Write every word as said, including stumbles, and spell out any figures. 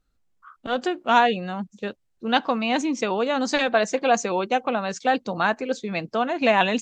No te, ay, no, yo, una comida sin cebolla, no sé, me parece que la cebolla con la mezcla del tomate y los pimentones le dan el